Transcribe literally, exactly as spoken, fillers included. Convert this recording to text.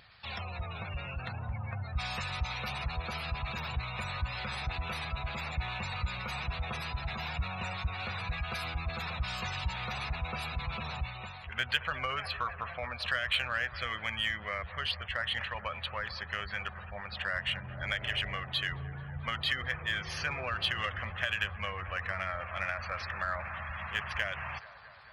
The different modes for performance traction, right? So when you uh, push the traction control button twice, it goes into performance traction, and that gives you mode two. Mode two is similar to a competitive mode, like on a on an S S Camaro. It's got